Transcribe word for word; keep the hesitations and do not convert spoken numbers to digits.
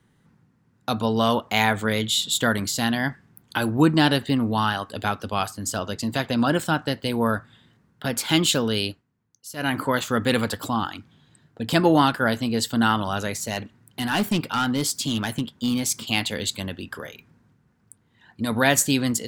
a below average starting center, I would not have been wild about the Boston Celtics. In fact, I might have thought that they were potentially set on course for a bit of a decline. But Kemba Walker, I think, is phenomenal, as I said. And I think on this team, I think Enes Kanter is going to be great. You know, Brad Stevens